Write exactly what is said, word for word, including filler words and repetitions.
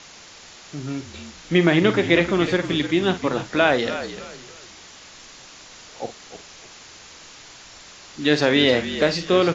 Uh-huh. Me imagino que querés conocer Filipinas por las playas. Yo sabía, casi todos los